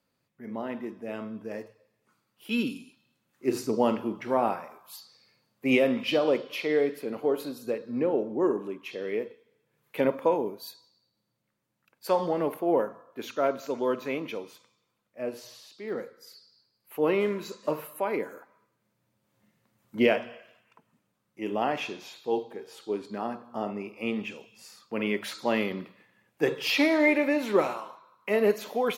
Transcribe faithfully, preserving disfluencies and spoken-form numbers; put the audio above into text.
reminded them that he is the one who drives. The angelic chariots and horses that no worldly chariot can oppose. Psalm one oh four describes the Lord's angels as spirits, flames of fire. Yet, Elisha's focus was not on the angels when he exclaimed, "The chariot of Israel and its horses